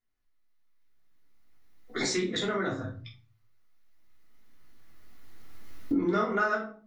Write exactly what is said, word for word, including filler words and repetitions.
Sí, es una amenaza. No, nada.